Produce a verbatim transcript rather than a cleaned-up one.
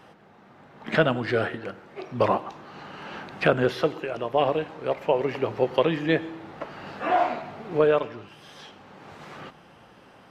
كان مجاهدا براء، كان يستلقي على ظهره ويرفع رجله فوق رجله ويرجز.